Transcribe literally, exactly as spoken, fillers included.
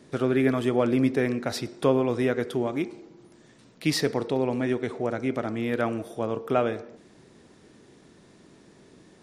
Rodríguez nos llevó al límite en casi todos los días que estuvo aquí. Quise por todos los medios que jugara aquí. Para mí era un jugador clave.